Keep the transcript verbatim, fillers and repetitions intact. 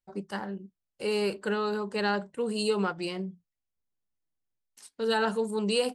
capital. Eh, creo que era Trujillo más bien. O sea, las confundí. Es